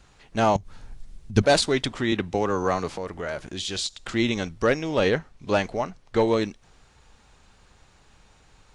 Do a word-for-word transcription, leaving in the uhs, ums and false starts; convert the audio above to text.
Now, the best way to create a border around a photograph is just creating a brand new layer, blank one, go in